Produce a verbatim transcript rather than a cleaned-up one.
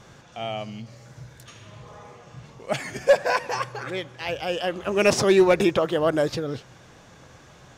Um. Wait, I, I, I'm going to show you what he's talking about natural.